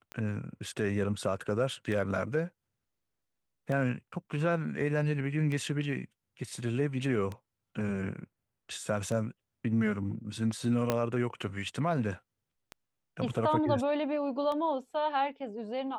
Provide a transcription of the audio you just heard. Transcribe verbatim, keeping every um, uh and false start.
işte yarım saat kadar bir yerlerde. Yani çok güzel, eğlenceli bir gün geçirebili- geçirilebiliyor. Ee, istersen bilmiyorum. Sizin, sizin oralarda yoktur büyük ihtimalle. Ya bu tarafa İstanbul'da gelirsin. böyle bir uygulama olsa herkes üzerine